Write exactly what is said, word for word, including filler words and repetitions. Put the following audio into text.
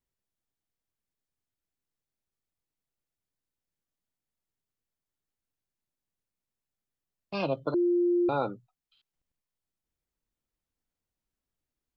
Cara, pra...